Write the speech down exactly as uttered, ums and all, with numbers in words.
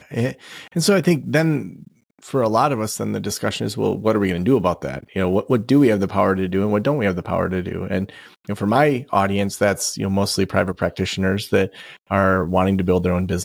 And so I think then for a lot of us, then the discussion is, well, what are we going to do about that? You know, what, what do we have the power to do and what don't we have the power to do? And you know, for my audience, that's, you know, mostly private practitioners that are wanting to build their own business.